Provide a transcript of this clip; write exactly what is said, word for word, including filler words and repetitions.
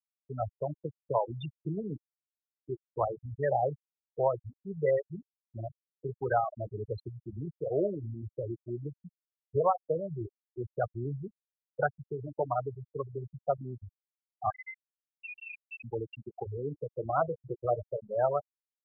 discriminação sexual e de crimes sexuais em geral, pode e deve, né, procurar uma delegacia de polícia ou o Ministério Público relatando esse abuso para que sejam tomadas as providências cabíveis. Um boletim de ocorrência, tomada essa declaração dela,